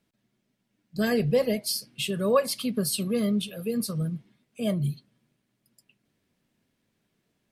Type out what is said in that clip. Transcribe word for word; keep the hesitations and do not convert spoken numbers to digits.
Diabetics should always keep a syringe of insulin handy.